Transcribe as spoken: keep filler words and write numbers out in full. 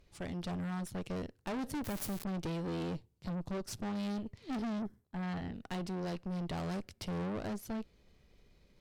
for in general. It's like a, I would say that's like my daily chemical exfoliant. Mm-hmm. Um, I do like Mandelic too as like